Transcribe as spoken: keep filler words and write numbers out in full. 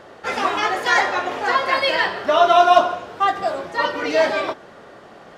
चल चल जल्दी कर। जाओ जाओ जाओ। हाथ करो। चल कुड़िए।